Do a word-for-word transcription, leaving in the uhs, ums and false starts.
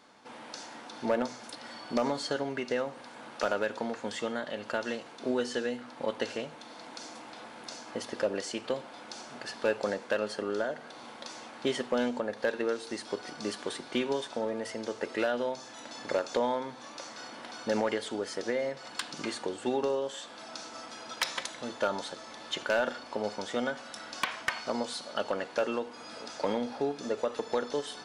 Bueno, vamos a hacer un video para ver cómo funciona el cable U S B O T G, este cablecito que se puede conectar al celular, y se pueden conectar diversos dispositivos como viene siendo teclado, ratón, memorias U S B, discos duros. Ahorita vamos a checar cómo funciona. Vamos a conectarlo con un hub de cuatro puertos.